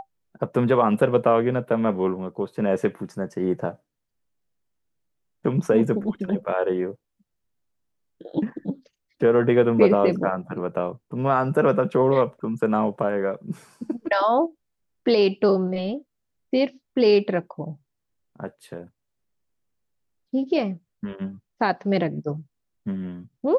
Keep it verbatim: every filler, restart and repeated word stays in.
अब तुम जब आंसर बताओगे ना तब मैं बोलूंगा क्वेश्चन ऐसे पूछना चाहिए था। तुम सही से पूछ नहीं पा रही हो। चलो ठीक है, तुम फिर बताओ से इसका बोल। आंसर बताओ, तुम आंसर बताओ, छोड़ो अब तुमसे ना हो पाएगा। नौ प्लेटों में सिर्फ प्लेट रखो। अच्छा। ठीक है। हम्म। साथ में रख दो। हम्म। हम्म।